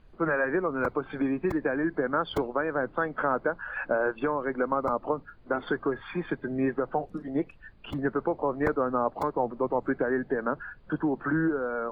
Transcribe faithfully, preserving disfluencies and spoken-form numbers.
À la ville, on a la possibilité d'étaler le paiement sur vingt, vingt-cinq, trente ans euh, via un règlement d'emprunt. Dans ce cas-ci, c'est une mise de fonds unique qui ne peut pas provenir d'un emprunt dont on peut étaler le paiement. Tout au plus, euh,